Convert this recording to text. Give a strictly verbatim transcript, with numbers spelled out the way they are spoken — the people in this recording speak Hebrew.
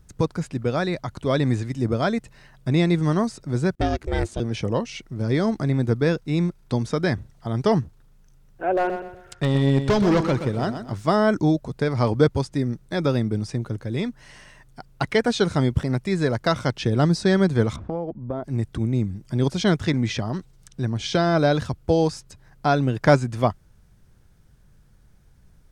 פודקאסט ליברלי, אקטואליה מזווית ליברלית. אני יניב מנוס, וזה פרק מאה עשרים ושלוש, והיום אני מדבר עם תום שדה. אהלן תום. אהלן. תום הוא לא כלכלן, אבל הוא כותב הרבה פוסטים נהדרים בנושאים כלכליים. הקטע שלך מבחינתי זה לקחת שאלה מסוימת ולחפור בנתונים. אני רוצה שנתחיל משם. למשל, היה לך פוסט על מרכז אדווה.